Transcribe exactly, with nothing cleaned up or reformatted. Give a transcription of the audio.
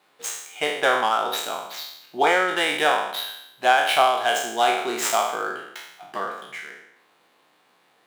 hit their milestones. Where they don't, that child has likely suffered a birth injury.